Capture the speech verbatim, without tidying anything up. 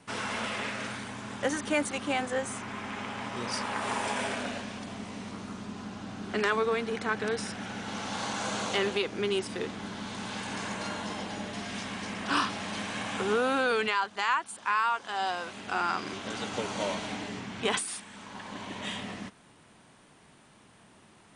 This is Kansas City, Kansas? Yes. And now we're going to eat tacos and Vietnamese food. Ooh, now that's out of, um... There's a faux pas. Yes.